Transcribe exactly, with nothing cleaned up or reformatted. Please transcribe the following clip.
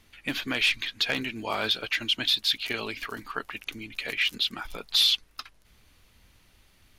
Information contained in wires are transmitted securely through encrypted communications methods.